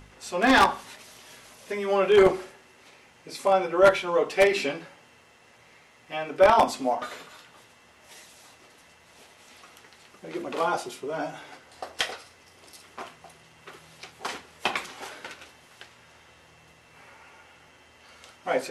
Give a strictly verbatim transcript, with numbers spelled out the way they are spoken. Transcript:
So now, the thing you want to do is find the direction of rotation and the balance mark. I'm going to get my glasses for that. Alright, so